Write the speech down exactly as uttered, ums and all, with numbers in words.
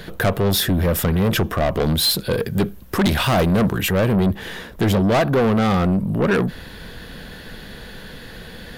couples who have financial problems, uh, the pretty high numbers, right? I mean, there's a lot going on. What are